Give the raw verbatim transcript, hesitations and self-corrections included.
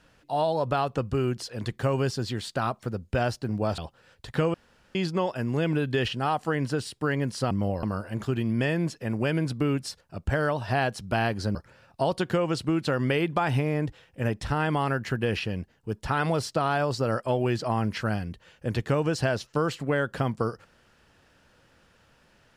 all about the boots, and Tecovas is your stop for the best in Western. Tecovas seasonal and limited edition offerings this spring and summer, including men's and women's boots, apparel, hats, bags, and more. All Tecovas boots are made by hand in a time-honored tradition with timeless styles that are always on trend. And Tecovas has first wear comfort